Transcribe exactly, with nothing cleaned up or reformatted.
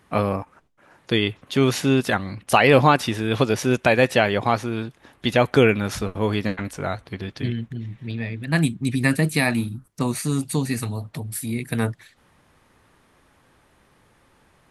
呃，对，就是讲宅的话，其实或者是待在家里的话，是比较个人的时候会这样子啊。对对对。嗯嗯，明白明白。那你你平常在家里都是做些什么东西？可能